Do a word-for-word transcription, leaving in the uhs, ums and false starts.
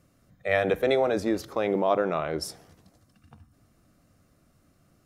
And if anyone has used Clang Modernize,